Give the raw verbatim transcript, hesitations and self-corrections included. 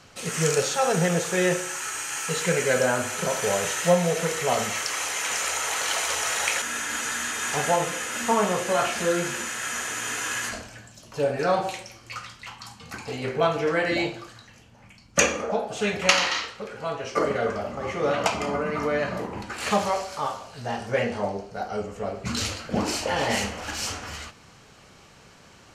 If you're in the southern hemisphere, it's going to go down clockwise. One more quick plunge. And one final flash through. Turn it off. Get your plunger ready. Pop the sink out. Put the plunger straight over. Make sure that doesn't go anywhere. Cover up that vent hole, that overflow. And